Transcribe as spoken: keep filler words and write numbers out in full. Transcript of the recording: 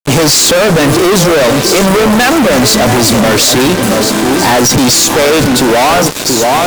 his servant Israel in remembrance of his mercy, as he spake to our